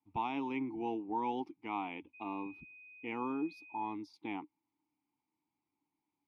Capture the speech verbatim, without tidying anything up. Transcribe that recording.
Bilingual World Guide of Errors on Stamp.